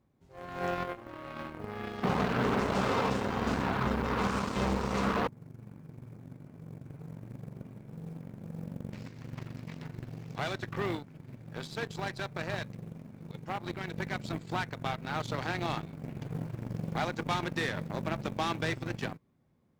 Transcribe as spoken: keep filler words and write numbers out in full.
Pilot to crew, there's searchlights up ahead. We're probably going to pick up some flak about now, so hang on. Pilot to bombardier, open up the bomb bay for the jump.